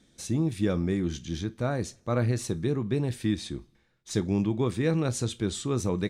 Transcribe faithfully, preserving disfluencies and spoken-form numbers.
sim via meios digitais, para receber o benefício. Segundo o governo, essas pessoas, ao